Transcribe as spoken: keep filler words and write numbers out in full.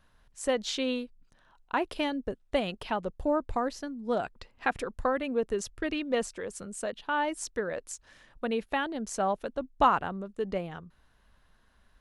Said she, "I can but think how the poor parson looked after parting with his pretty mistress in such high spirits when he found himself at the bottom of the dam."